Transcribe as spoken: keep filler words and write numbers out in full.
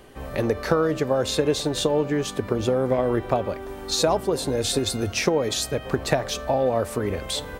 and the courage of our citizen soldiers to preserve our republic. Selflessness is the choice that protects all our freedoms.